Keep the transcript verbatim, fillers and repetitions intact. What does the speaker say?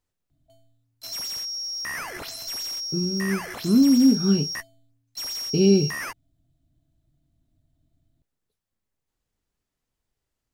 うーん、うんうん、はい。ええ。